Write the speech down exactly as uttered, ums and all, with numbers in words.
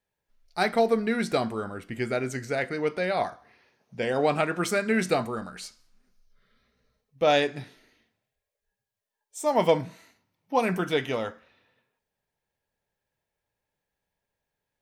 I call them news dump rumors because that is exactly what they are. They are one hundred percent news dump rumors. But some of them, one in particular,